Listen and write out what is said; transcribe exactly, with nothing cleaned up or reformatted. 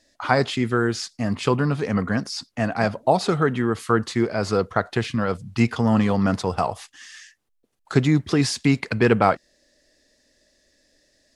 high achievers and children of immigrants. And I've also heard you referred to as a practitioner of decolonial mental health. Could you please speak a bit about